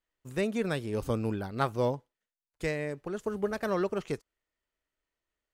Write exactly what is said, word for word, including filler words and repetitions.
δεν γύρναγε η οθονούλα να δω και πολλές φορές μπορεί να κάνω ολόκληρο σκέτς.